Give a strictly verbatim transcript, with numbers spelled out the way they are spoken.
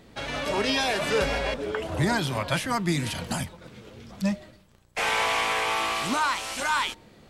とりあえずとりあえず私はビールじゃないね。うまいトライ